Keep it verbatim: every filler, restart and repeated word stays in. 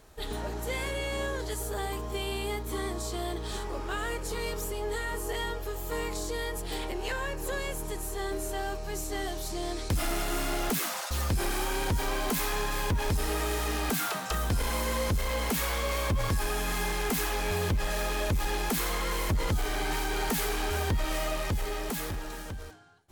Sense of perception.